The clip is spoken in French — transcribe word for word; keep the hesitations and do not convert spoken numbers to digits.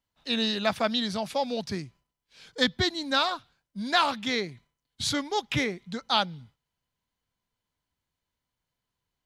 et les, la famille, les enfants montaient. Et Pénina narguait, se moquait de Anne.